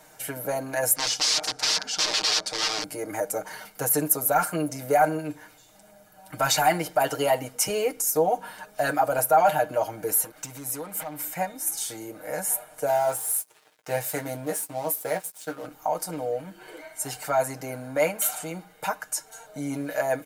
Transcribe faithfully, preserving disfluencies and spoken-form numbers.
wenn es eine schwarze Tagesschau gegeben hätte. Das sind so Sachen, die werden wahrscheinlich bald Realität, so, ähm, aber das dauert halt noch ein bisschen. Die Vision vom Femstream ist, dass der Feminismus selbstständig und autonom sich quasi den Mainstream packt, ihn ähm,